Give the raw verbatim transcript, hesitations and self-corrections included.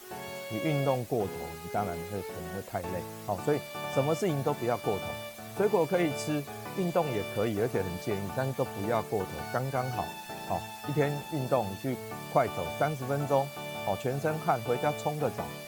你运动过头，你当然会可能会太累。好，所以什么事情都不要过头。水果可以吃，运动也可以，而且很建议，但是都不要过头，刚刚好。好，一天运动去快走三十分钟，哦，全身汗，回家冲个澡，